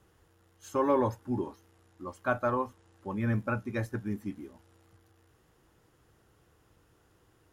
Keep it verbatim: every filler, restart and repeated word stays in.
Sólo los puros, los cátaros, ponían en práctica este principio.